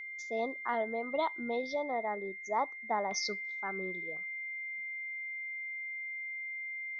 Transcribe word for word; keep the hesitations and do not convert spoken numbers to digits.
Sent el membre més generalitzat de la subfamília.